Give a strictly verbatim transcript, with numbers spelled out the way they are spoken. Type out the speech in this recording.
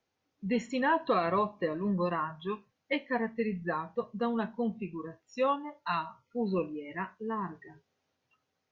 Destinato a rotte a lungo raggio, è caratterizzato da una configurazione a fusoliera larga.